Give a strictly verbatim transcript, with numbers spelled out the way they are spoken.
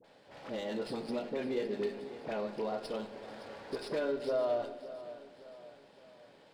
And this one's not going to be edited, kind of like the last one. Just because uh,